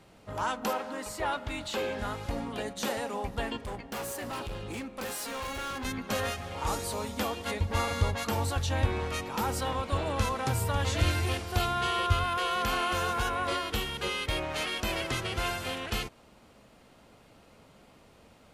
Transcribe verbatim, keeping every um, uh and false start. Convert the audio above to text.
La guardo e si avvicina, un leggero vento passa e va, impressionante. Alzo gli occhi e guardo cosa c'è, casa vado ora sta città.